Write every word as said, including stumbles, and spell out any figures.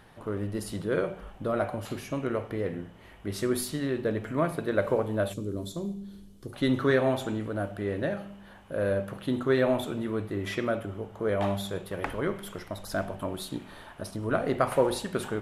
les décideurs dans la construction de leur P L U. Mais c'est aussi d'aller plus loin, c'est-à-dire la coordination de l'ensemble, pour qu'il y ait une cohérence au niveau d'un P N R, euh, pour qu'il y ait une cohérence au niveau des schémas de cohérence territoriaux, parce que je pense que c'est important aussi à ce niveau-là, et parfois aussi parce que